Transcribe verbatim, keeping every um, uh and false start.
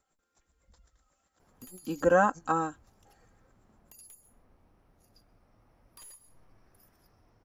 Игра А.